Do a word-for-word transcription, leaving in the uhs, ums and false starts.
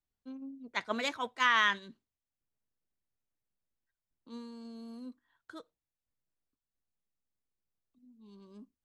อืมแต่ก็ไม่ได้คบกันอืมคืออืม